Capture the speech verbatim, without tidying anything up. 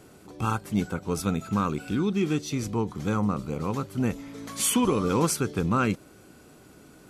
patnji takozvanih malih ljudi, već i zbog veoma verovatne surove osvete majke